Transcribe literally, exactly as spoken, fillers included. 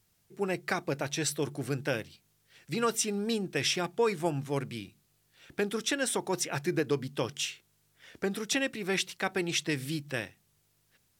Pune capăt acestor cuvântări. Vino-ți în minte și apoi vom vorbi. Pentru ce ne socoți atât de dobitoci? Pentru ce ne privești ca pe niște vite?